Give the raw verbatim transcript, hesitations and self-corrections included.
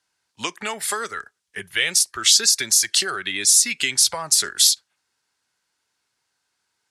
Look no further. Advanced Persistent Security is seeking sponsors.